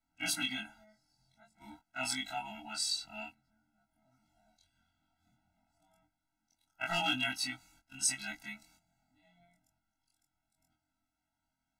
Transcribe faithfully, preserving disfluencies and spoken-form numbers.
That's pretty good. That was a good combo. It was. Uh, I probably would have there too. Did the same exact thing.